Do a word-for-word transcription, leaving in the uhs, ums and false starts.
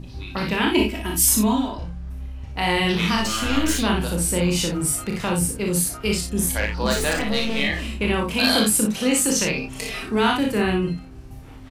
organic and small, um, had huge manifestations because it was it was try to collect everything here. You know, came from simplicity rather than